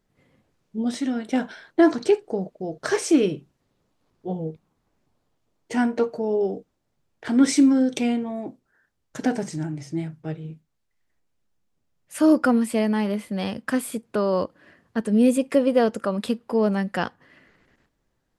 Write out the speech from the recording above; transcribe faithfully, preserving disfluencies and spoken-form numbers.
面白い。じゃあ、なんか結構こう歌詞をちゃんとこう楽しむ系の方たちなんですね、やっぱり。そうかもしれないですね。歌詞と、あとミュージックビデオとかも結構なんか、